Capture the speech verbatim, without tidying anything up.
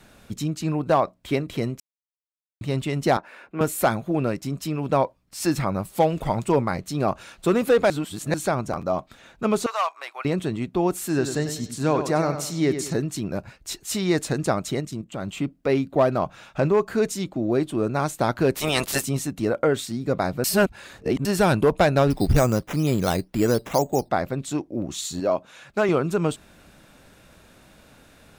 已经进入到甜甜甜圈价，那么散户呢已经进入到市场呢疯狂做买进哦。昨天非半指数是上涨的、哦，那么受到美国联准局多次的升息之后，加上企业前景呢，企业成长前景转趋悲观哦，很多科技股为主的纳斯达克今年至今是跌了二十一个百分点，事实上很多半导体股票呢今年以来跌了超过百分之五十哦。那有人这么说。